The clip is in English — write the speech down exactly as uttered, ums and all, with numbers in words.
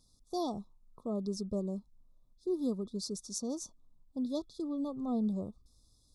"There!" cried Isabella, "you hear what your sister says, and yet you will not mind her."